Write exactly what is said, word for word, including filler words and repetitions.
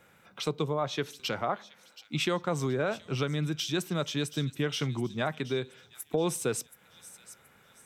kształtowała się w Czechach i się okazuje, że między trzydziestym a trzydziestym pierwszym grudnia, kiedy w Polsce